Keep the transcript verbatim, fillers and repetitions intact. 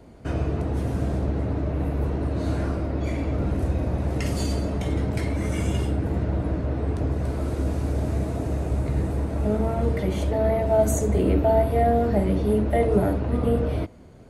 कृष्णाय वासुदेवाय हरिः परमात्मने